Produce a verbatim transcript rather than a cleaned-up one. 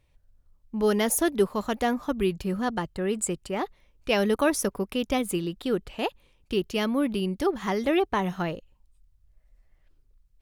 বোনাছত দুশ শতাংশ বৃদ্ধি হোৱা বাতৰিত যেতিয়া তেওঁলোকৰ চকুকেইটা জিলিকি উঠে তেতিয়া মোৰ দিনটো ভালদৰে পাৰ হয়।